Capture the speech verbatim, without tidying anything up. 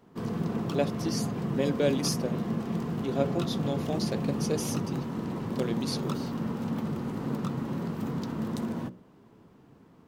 L'artiste Melba Liston y raconte son enfance à Kansas City, dans le Missouri.